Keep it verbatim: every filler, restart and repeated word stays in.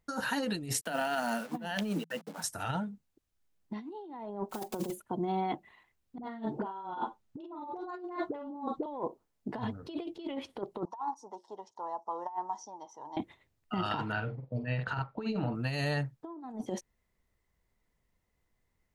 入るにしたら、はい。何に入ってました？何が良かったですかね。なんか、今大人になって思うと、楽うん。器できる人とダンスできる人はやっぱ羨ましいんですよね。なんああ、か、なるほどね。かっこいいもんね。そうなんですよ。